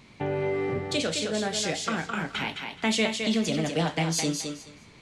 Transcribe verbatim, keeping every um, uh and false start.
这首诗歌呢是二二拍，但是弟兄姐妹呢不要担心，